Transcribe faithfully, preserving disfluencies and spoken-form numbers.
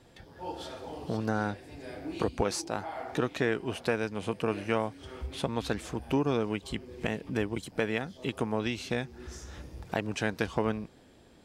una propuesta. Creo que ustedes, nosotros, yo, somos el futuro de Wikipedia, de Wikipedia y como dije, hay mucha gente joven